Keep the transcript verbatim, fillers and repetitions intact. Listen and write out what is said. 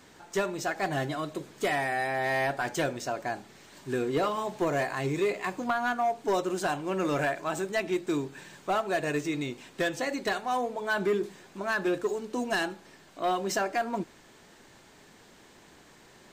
Jam misalkan hanya untuk chat aja misalkan. Loh ya opo rek, akhirnya aku mangan opo terusan ngono lho rek. Maksudnya gitu. Paham enggak dari sini? Dan saya tidak mau mengambil mengambil keuntungan uh, misalkan meng